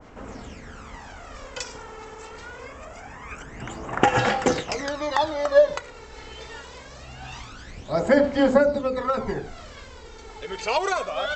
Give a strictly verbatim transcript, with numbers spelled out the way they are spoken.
Það er fimmtíu sentimetrar eftir. Þeim við klára þetta?